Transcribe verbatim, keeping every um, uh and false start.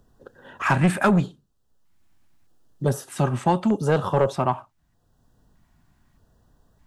حريف قوي، بس تصرفاته زي الخرا بصراحة.